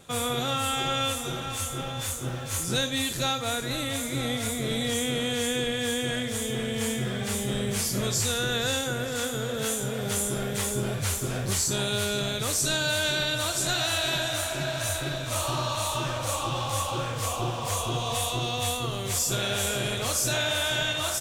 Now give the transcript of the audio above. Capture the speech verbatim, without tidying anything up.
زبی خبری حسین حسین حسین حسین حسین حسین